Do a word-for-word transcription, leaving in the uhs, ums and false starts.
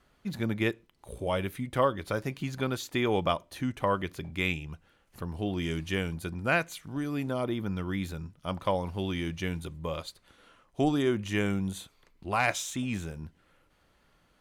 he's going to get quite a few targets. I think he's going to steal about two targets a game from Julio Jones, and that's really not even the reason I'm calling Julio Jones a bust. Julio Jones last season